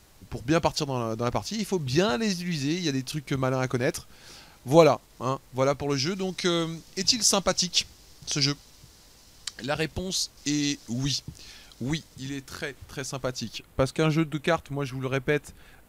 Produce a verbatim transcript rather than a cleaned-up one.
pour bien partir dans la, dans la partie. Il faut bien les utiliser, il y a des trucs malins à connaître. Voilà, hein, voilà pour le jeu. Donc, euh, est-il sympathique, ce jeu? La réponse est oui. Oui, il est très très sympathique. Parce qu'un jeu de cartes, moi je vous le répète,